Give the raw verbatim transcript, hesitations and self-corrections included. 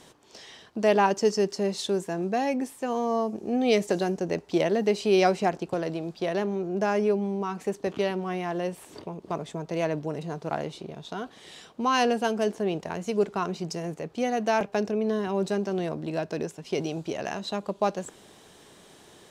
De la C C C Shoes and Bags, nu este o geantă de piele, deși ei au și articole din piele, dar eu mă acces pe piele mai ales, mă rog, și materiale bune și naturale și așa, mai ales la încălțăminte. Asigur că am și genți de piele, dar pentru mine o geantă nu e obligatoriu să fie din piele, așa că poate să...